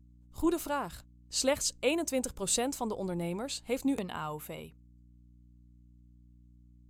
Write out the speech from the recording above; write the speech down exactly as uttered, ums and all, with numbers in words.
Goede vraag. Slechts eenentwintig procent van de ondernemers heeft nu een A O V.